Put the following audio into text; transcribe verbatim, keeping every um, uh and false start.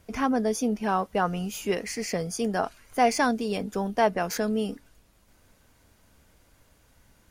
他们的信条表明血是神性的，在上帝眼中代表生命。